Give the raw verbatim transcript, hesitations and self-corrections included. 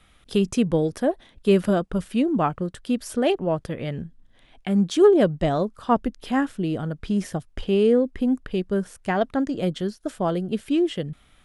Katie Boulter gave her a perfume bottle to keep slate water in, and Julia Bell copied carefully on a piece of pale pink paper scalloped on the edges the following effusion.